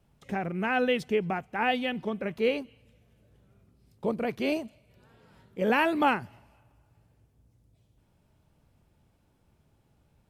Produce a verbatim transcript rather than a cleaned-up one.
carnales que batallan contra qué, contra qué, el alma.